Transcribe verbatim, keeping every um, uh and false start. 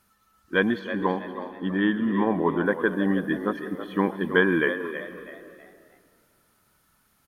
L'année suivante, il est élu membre de l'Académie des inscriptions et belles-lettres.